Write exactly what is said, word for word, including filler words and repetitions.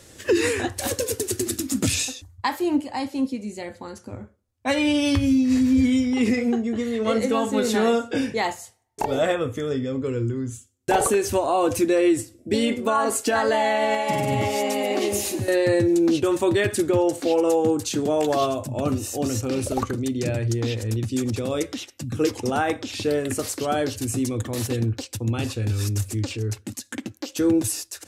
I think I think you deserve one score. Hey, you give me one it, score it for really sure. Nice. Yes. But I have a feeling I'm gonna lose. That's it for our today's Beatbox Challenge. And don't forget to go follow Chihuahua on on her social media here. And if you enjoy, click like, share, and subscribe to see more content from my channel in the future. Chunks.